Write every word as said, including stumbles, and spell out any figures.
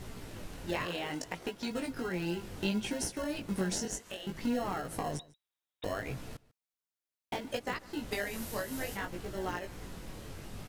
Yeah. And I think you would agree, interest rate versus A P R falls in the story. And it's actually very important right now because a lot of